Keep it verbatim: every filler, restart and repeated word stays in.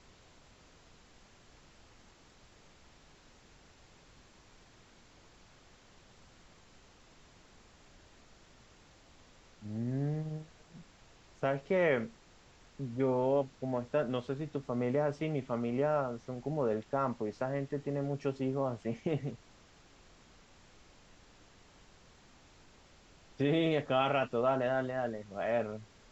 Mm, ¿sabes qué? Yo, como esta, no sé si tu familia es así, mi familia son como del campo y esa gente tiene muchos hijos así. Sí, a cada rato, dale, dale, dale. Bueno.